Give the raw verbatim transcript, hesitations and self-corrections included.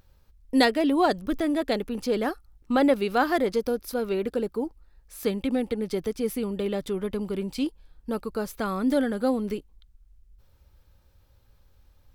నగలు అద్భుతంగా కనిపించేలా, మన వివాహ రజతోత్సవ వేడుకలకు సెంటిమెంటును జతచేసి ఉండేలా చూడటం గురించి నాకు కాస్త ఆందోళనగా ఉంది.